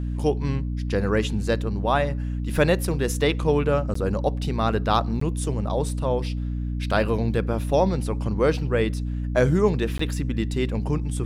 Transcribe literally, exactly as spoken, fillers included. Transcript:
Gruppen, Generation Z und Y, die Vernetzung der Stakeholder, also eine optimale Datennutzung und Austausch, Steigerung der Performance und Conversion Rate, Erhöhung der Flexibilität und Kundenzufriedenheit